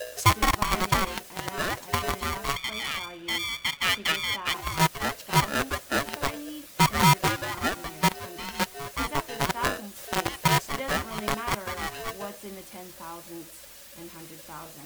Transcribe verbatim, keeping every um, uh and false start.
in the ten thousands and one hundred thousand.